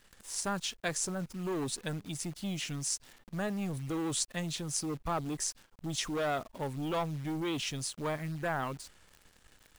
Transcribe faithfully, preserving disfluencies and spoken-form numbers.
such excellent laws and institutions, many of those ancient republics which were of long durations were endowed.